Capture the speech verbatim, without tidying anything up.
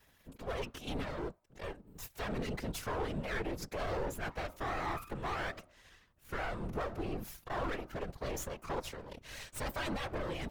like, you know, feminine controlling narratives go is not that far off the mark from what we've already put in place, like, culturally. So I find that really